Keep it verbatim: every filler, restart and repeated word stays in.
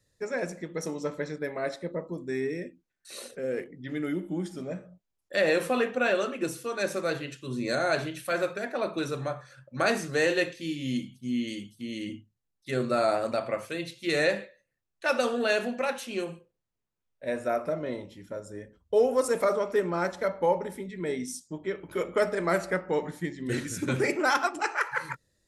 Essa que o pessoal usa a festa temática para poder é, diminuir o custo, né? É, eu falei pra ela, amiga, se for nessa da gente cozinhar, a gente faz até aquela coisa ma- mais velha que, que, que, que andar, andar pra frente, que é cada um leva um pratinho. Exatamente, fazer. Ou você faz uma temática pobre fim de mês. Porque com a temática pobre fim de mês não tem nada.